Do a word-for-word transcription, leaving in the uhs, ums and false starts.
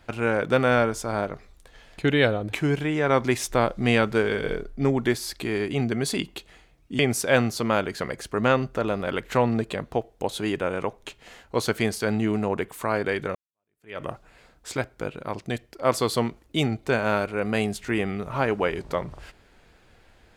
Den är så här kurerad. kurerad lista med nordisk indie-musik. Det finns en som är liksom experimental, en electronic, en pop och så vidare, rock. Och så finns det en New Nordic Friday där de fredag släpper allt nytt. Alltså som inte är mainstream highway utan